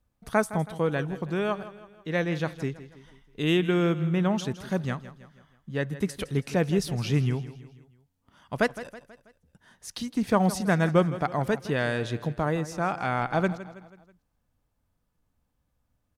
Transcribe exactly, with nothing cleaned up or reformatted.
contraste entre la lourdeur et la légèreté. Et le mélange est très bien. Il y a des textures. Les claviers sont géniaux. En fait, ce qui différencie d'un album, en fait, il y a, j'ai comparé ça à Avant...